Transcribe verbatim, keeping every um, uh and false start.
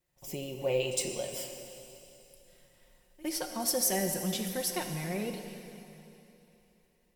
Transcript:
healthy way to live. Lisa also says that when she first got married,